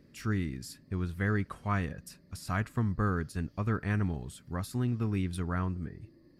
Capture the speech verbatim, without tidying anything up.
trees. It was very quiet, aside from birds and other animals rustling the leaves around me.